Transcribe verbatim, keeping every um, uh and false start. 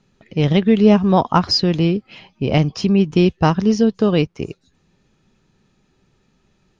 est régulièrement harcelé et intimidé par les autorités.